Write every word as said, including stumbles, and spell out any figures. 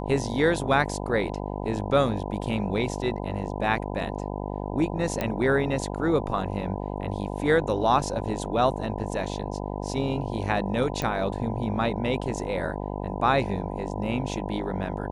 His years waxed great, his bones became wasted, and his back bent. Weakness and weariness grew upon him, and he feared the loss of his wealth and possessions, seeing he had no child whom he might make his heir, and by whom his name should be remembered.